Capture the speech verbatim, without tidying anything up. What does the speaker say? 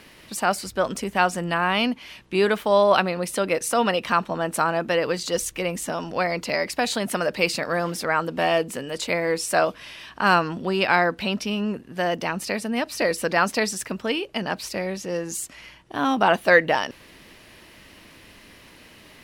This house was built in two thousand nine. Beautiful. I mean, we still get so many compliments on it, but it was just getting some wear and tear, especially in some of the patient rooms around the beds and the chairs. So um, we are painting the downstairs and the upstairs. So downstairs is complete and upstairs is oh, about a third done.